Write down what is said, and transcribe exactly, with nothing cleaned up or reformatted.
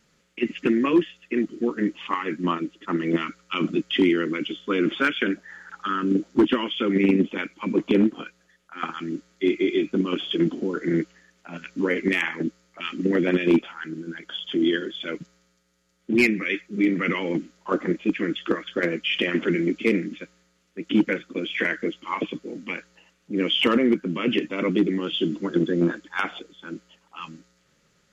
it's the most important five months coming up of the two-year legislative session, um, which also means that public input um, is the most important uh, right now, uh, more than any time in the next two years. So we invite we invite all of our constituents across Greenwich, Stamford, and New Canaan to, to keep as close track as possible. But you know, starting with the budget, that'll be the most important thing that passes. And um,